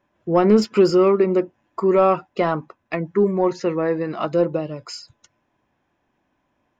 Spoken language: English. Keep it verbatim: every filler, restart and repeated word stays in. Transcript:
One is preserved in the Curragh camp and two more survive in other barracks.